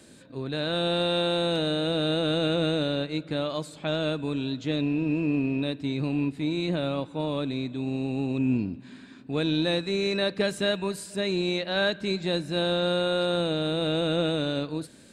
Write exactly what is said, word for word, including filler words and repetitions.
أولئك أصحاب الجنة هم فيها خالدون والذين كسبوا السيئات جزاء